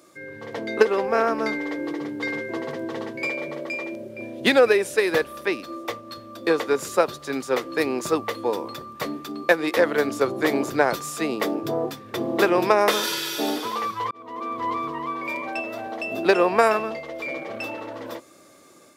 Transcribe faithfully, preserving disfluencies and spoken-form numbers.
Little mama. You know, they say that faith is the substance of things hoped for and the evidence of things not seen. Little mama. Little mama.